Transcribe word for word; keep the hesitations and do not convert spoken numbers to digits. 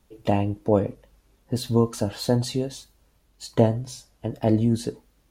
a tang poet, his works are sensuous, dense and allusive.